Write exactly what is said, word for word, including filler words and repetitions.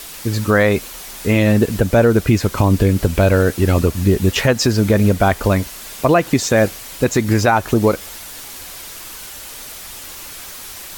is great. And the better the piece of content, the better, you know, the, the, the chances of getting a backlink. But like you said, that's exactly what